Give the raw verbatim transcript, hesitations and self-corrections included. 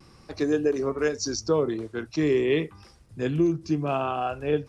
anche delle ricorrenze storiche, perché nell'ultima nel